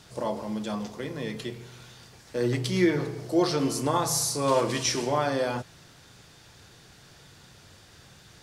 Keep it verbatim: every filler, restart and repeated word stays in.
Прав громадян України, які, які кожен з нас відчуває